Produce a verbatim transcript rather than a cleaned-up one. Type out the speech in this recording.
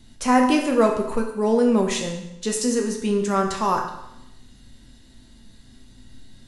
Tad gave the rope a quick rolling motion, just as it was being drawn taut.